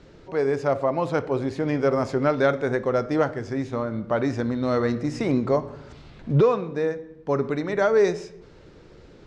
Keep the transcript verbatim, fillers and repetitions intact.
De esa famosa exposición internacional de artes decorativas que se hizo en París en mil novecientos veinticinco, donde por primera vez